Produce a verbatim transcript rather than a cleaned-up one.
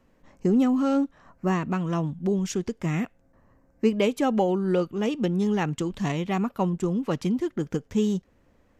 hiểu nhau hơn và bằng lòng buông xuôi tất cả. Việc để cho bộ luật lấy bệnh nhân làm chủ thể ra mắt công chúng và chính thức được thực thi